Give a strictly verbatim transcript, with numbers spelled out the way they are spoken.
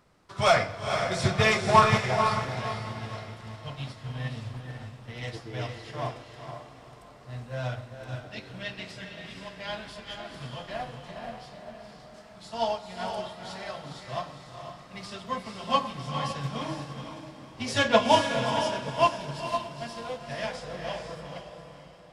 Play. Mister Dave Martin. Companies come in and they ask about the truck. And uh, they come in, they say, "Did you look at it?" I said, "Look at it, look at it." We saw it, you know, it was for sale and stuff. And he says, "We're from the Hookies." And I said, "Who?" He said, "The Hookies." I said, "The Hookies." I said, "Okay." I said, "Well, we're from